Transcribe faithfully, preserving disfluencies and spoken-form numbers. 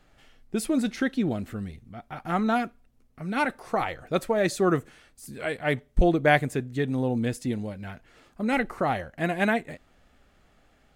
This one's a tricky one for me. I, I'm not I'm not a crier. That's why I sort of I, I pulled it back and said getting a little misty and whatnot. I'm not a crier. And and I